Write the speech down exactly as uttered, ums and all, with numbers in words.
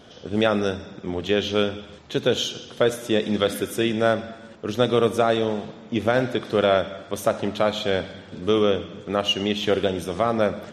wymiany młodzieży, czy też kwestie inwestycyjne, różnego rodzaju eventy, które w ostatnim czasie były w naszym mieście organizowane.